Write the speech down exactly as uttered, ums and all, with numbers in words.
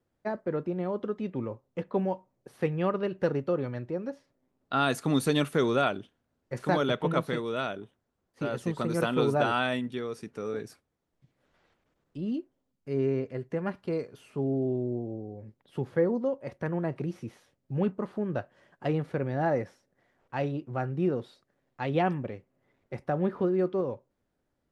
pero tiene otro título. Es como señor del territorio, ¿me entiendes? Ah, es como un señor feudal. Es como de la Exacto, es como época un se- feudal. O sí, sea, es sí, un cuando señor estaban los feudal. daimyos y todo eso. Y eh, el tema es que su, su feudo está en una crisis muy profunda. Hay enfermedades, hay bandidos, hay hambre. Está muy jodido todo.